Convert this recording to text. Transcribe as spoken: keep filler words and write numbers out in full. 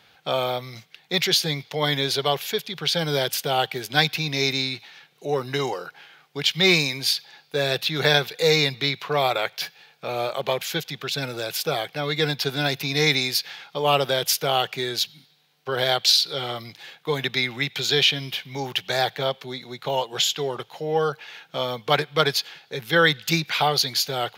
Um, interesting point is about fifty percent of that stock is nineteen eighty or newer, which means that you have A and B product, uh, about fifty percent of that stock. Now we get into the nineteen eighties, a lot of that stock is perhaps um, going to be repositioned, moved back up. We, we call it restore to core, uh, but, it, but it's a very deep housing stock